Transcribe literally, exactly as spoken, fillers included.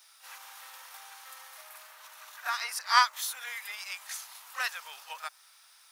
That is absolutely incredible what that